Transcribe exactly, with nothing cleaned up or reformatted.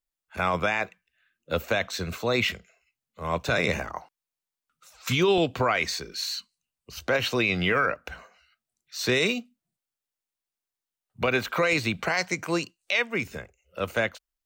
how that affects inflation. I'll tell you how. Fuel prices, especially in Europe. See? But it's crazy. Practically everything affects